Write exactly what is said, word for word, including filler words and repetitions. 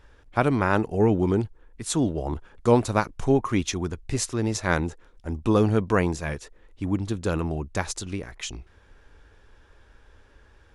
Had a man or a woman, it's all one, gone to that poor creature with a pistol in his hand and blown her brains out, he wouldn't have done a more dastardly action.